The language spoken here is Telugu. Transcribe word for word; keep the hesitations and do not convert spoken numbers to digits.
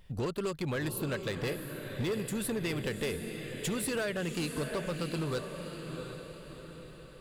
గోతులోకి మళ్లిస్తున్నట్లయితే నేను చూసినదేమిటంటే చూసి రాయడానికి కొత్త పద్ధతులు వెత్